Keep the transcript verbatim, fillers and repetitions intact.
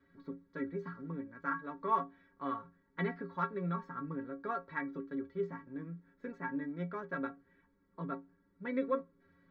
สุดจะอยู่ที่สามหมื่นนะจ๊ะแล้วก็เอ่ออันนี้คือคอร์สหนึ่งเนาะสามหมื่นแล้วก็แพงสุดจะอยู่ที่แสนนึงซึ่งแสนนึงนี่ก็จะแบบเอาแบบไม่นึกว่า